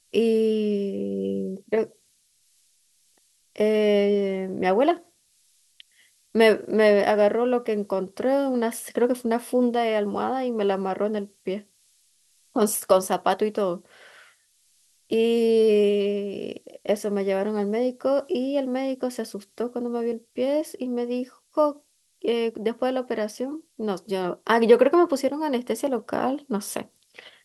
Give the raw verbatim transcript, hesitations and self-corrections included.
Y creo- eh, mi abuela me, me agarró lo que encontró, unas, creo que fue una funda de almohada y me la amarró en el pie, con, s- con zapato y todo. Y eso me llevaron al médico y el médico se asustó cuando me vio el pie y me dijo, eh, después de la operación, no, yo, ah, yo creo que me pusieron anestesia local, no sé.